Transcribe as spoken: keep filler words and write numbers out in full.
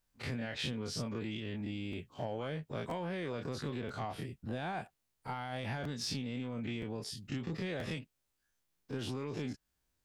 connection with somebody in the hallway. Like, oh, hey, like, let's go get a coffee. That I haven't seen anyone be able to duplicate. I think there's little things